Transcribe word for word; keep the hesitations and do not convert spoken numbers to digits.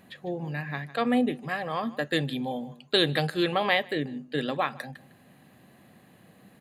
ทุ่มนะคะ ก็ไม่ดึกมากเนาะ แต่ตื่นกี่โมง? ตื่นกลางคืนบ้างไหม? ตื่น ตื่นระหว่างกลาง